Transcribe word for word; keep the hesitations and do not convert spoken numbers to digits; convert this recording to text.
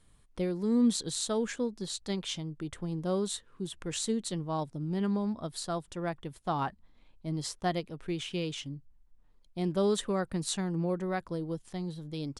there looms a social distinction between those whose pursuits involve the minimum of self-directive thought and aesthetic appreciation, and those who are concerned more directly with things of the intellect.